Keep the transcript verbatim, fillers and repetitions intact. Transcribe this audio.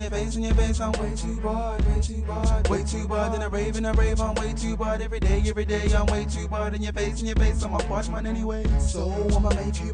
Bass in your face, I'm way too bored, way too bored, way too bored. Then I rave and I rave, I'm way too bored. Every day, every day, I'm way too bored. In your face, in your face, I'm a watch man anyway. So I'ma make you